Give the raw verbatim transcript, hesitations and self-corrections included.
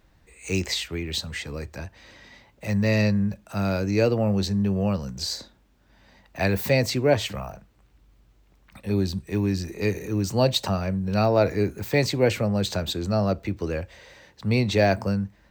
eighth Street or some shit like that. And then uh, the other one was in New Orleans at a fancy restaurant. It was it was it, it was lunchtime. Not a lot. Of, a fancy restaurant lunchtime, so there's not a lot of people there. It's me and Jacqueline,